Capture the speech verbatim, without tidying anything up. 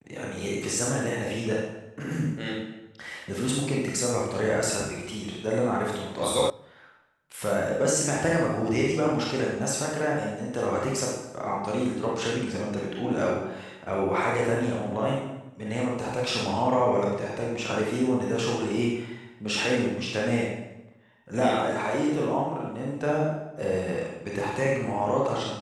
يعني في الزمن اللي احنا فيه ده إمم. الفلوس ممكن تكسبها بطريقة أسهل بكتير، ده اللي أنا عرفته متأخر. بالضبط. فبس محتاجة مجهود، هي دي بقى المشكلة، الناس فاكرة إن أنت لو هتكسب عن طريق الدروب شيبينج زي ما أنت بتقول، أو أو حاجة تانية أونلاين، إن هي ما بتحتاجش مهارة ولا بتحتاج مش عارف إيه، وإن ده شغل إيه مش حلو مش تمام. إمم. لا، حقيقة الأمر إن أنت آه، بتحتاج مهارات عشان